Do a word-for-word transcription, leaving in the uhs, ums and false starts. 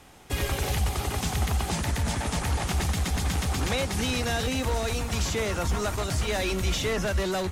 Mezzi in arrivo in discesa, sulla corsia in discesa dell'autostrada